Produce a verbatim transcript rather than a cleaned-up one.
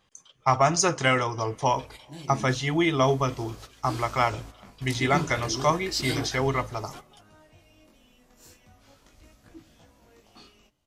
Abans de treure-ho del foc, afegiu-hi l'ou batut, amb la clara, vigilant que no es cogui i deixeu-ho refredar.